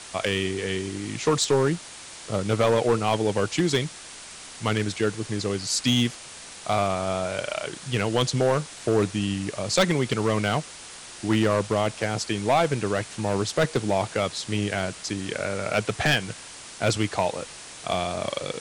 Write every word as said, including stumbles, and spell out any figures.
uh, a, a short story, uh, novella, or novel of our choosing. My name is Jared. With me, as always, is Steve. Uh, you know, once more, for the uh, second week in a row now, we are broadcasting live and direct from our respective lockups, me at the, uh, at the pen, as we call it. Uh,